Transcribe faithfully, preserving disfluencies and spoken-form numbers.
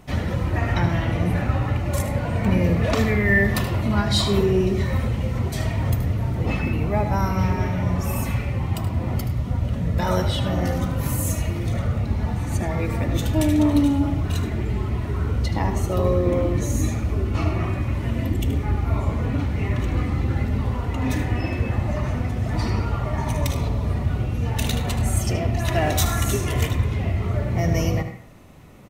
um, new glitter washi, pretty rub-ons, embellishments. Sorry for the camera. Tassels. Stamp sets. And then